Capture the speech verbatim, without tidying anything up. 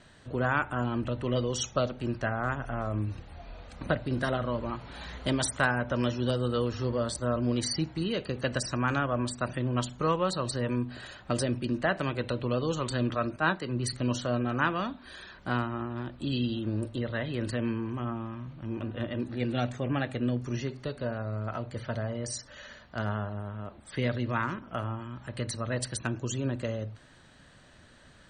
Curar amb retoladors per pintar per pintar la roba. Hem estat amb l'ajuda de dos joves del municipi. Aquest cap de setmana vam estar fent unes proves, els hem, els hem pintat amb aquests retoladors, els hem rentat, hem vist que no se n'anava uh, i, i res, i ens hem, uh, hem, hem, li hem donat forma en aquest nou projecte que el que farà és uh, fer arribar uh, aquests barrets que estan cosint aquest